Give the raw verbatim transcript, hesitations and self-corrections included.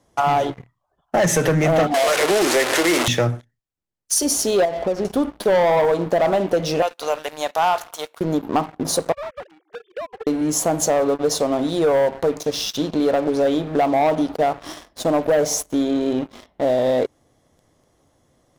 Dai. Ah, è stato ambientato a Eh, Ragusa, in provincia. sì, sì, è quasi tutto interamente girato dalle mie parti e quindi, ma soprattutto di distanza da dove sono io, poi c'è Scicli, Ragusa Ibla, Modica, sono questi. eh,